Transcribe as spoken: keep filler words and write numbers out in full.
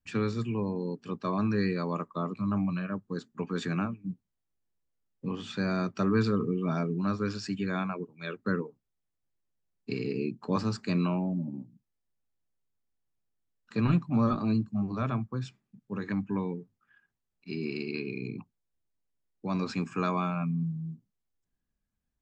Muchas veces lo trataban de abarcar de una manera pues profesional. O sea, tal vez al- algunas veces sí llegaban a bromear, pero eh, cosas que no, que no incomoda- incomodaran, pues, por ejemplo, eh, cuando se inflaban